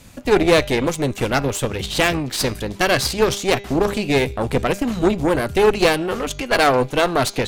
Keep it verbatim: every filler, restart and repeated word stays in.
La teoría que hemos mencionado sobre Shanks enfrentar a sí o sí a Kurohige, aunque parece muy buena teoría, no nos quedará otra más que